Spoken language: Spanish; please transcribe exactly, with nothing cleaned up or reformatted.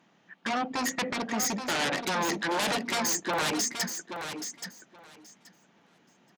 Antes de participar en America's Next